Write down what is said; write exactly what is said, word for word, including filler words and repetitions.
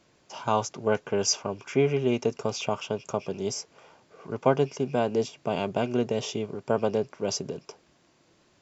housed workers from three related construction companies, reportedly managed by a Bangladeshi permanent resident.